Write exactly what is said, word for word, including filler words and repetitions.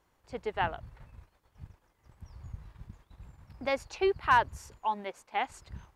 to develop. There's two paths on this test.